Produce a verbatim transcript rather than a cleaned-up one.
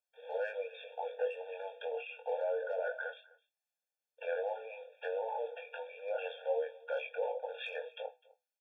nueve y cincuenta y un minutos, hora de Caracas. Te doy, te doy cortito guía es noventa y dos por ciento.